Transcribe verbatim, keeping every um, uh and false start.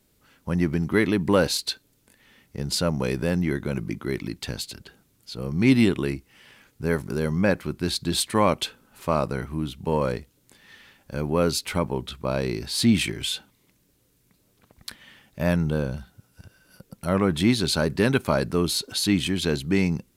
When you've been greatly blessed in some way, then you're going to be greatly tested. So immediately they're, they're met with this distraught father whose boy uh, was troubled by seizures. And uh, our Lord Jesus identified those seizures as being